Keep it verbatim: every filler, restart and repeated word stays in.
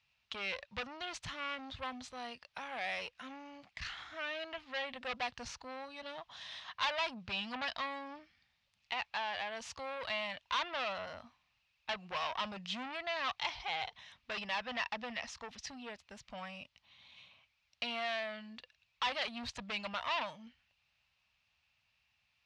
it. But then there's times where I'm just like, all right, I'm kind of ready to go back to school, you know? I like being on my own at, uh, at a school, and I'm a, I, well, I'm a junior now, but, you know, I've been, I've been at school for two years at this point, and I got used to being on my own.